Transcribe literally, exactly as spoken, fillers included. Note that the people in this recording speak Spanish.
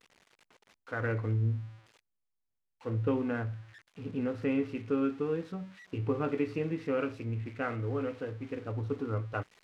carga con, con toda una inocencia y todo, todo eso, y después va creciendo y se va resignificando. Bueno, esto de Peter Capusotto también